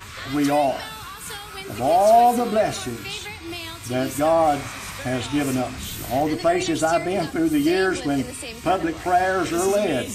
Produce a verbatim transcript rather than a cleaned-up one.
we are of all the blessings that God has given us. All the places I've been through the years when public prayers are led.